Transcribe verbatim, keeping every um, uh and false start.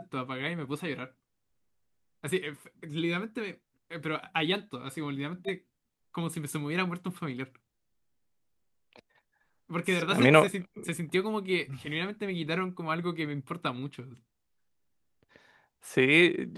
Toda apagada y me puse a llorar. Así, eh, f- literalmente, me- eh, pero a llanto, así como literalmente, como si me- se me hubiera muerto un familiar. Porque de verdad A mí se, se no, sin- se sintió como que genuinamente me quitaron como algo que me importa mucho. sí,